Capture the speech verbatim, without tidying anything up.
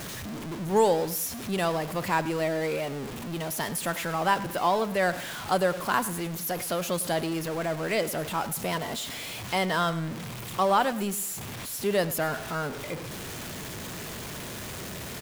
rules, you know, like vocabulary and, you know, sentence structure and all that, but all of their other classes, even if it's like social studies or whatever it is, are taught in Spanish. And um, a lot of these students aren't, aren't